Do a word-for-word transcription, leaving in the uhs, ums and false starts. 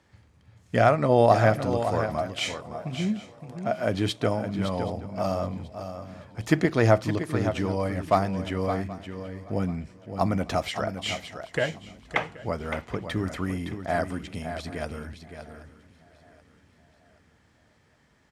Yeah, I don't know. Yeah, I have I to look for it much. For much. Mm-hmm. I, I just don't I just know. Don't um, um, I typically have to typically look for the joy and find the joy when I'm in a tough stretch. Okay. Okay. Whether I put two or three average games together.